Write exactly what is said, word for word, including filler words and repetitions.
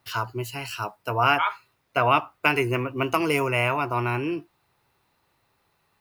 ครับ ไม่ใช่ครับ แต่ว่า ฮะ? แต่ว่าการตัดสินใจมัน มันต้องเร็วแล้วอะตอนนั้น